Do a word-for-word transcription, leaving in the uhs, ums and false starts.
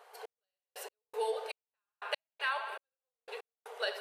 vou tentar o complexo